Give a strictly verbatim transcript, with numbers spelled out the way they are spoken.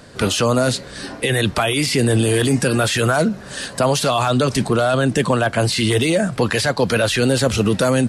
personas en el país y en el nivel internacional. Estamos trabajando articuladamente con la Cancillería porque esa cooperación es absolutamente